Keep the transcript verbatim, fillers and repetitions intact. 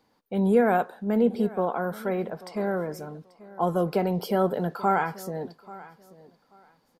In Europe, many people are afraid of terrorism, although getting killed in a car accident